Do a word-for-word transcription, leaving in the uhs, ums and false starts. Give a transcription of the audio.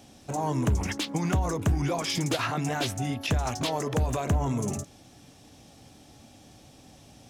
رامون اونا رو پولاشون به هم نزدیک کرد، ما رو باورامون.